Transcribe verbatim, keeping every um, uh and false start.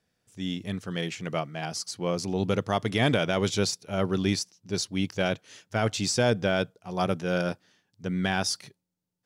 the information about masks was a little bit of propaganda. That was just uh, released this week, that Fauci said that a lot of the the mask